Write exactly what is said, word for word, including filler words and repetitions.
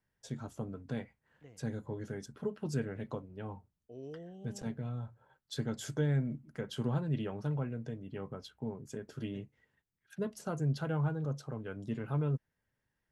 같이 갔었는데 네. 제가 거기서 이제 프로포즈를 했거든요. 근데 오. 제가 제가 주된 그러니까 주로 하는 일이 영상 관련된 일이어가지고 이제 네. 둘이 스냅 사진 촬영하는 것처럼 연기를 하면서